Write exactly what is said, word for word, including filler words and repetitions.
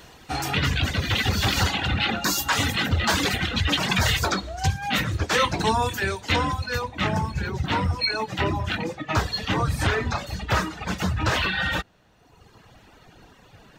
Eu como, eu como, eu como, eu como, eu como, você.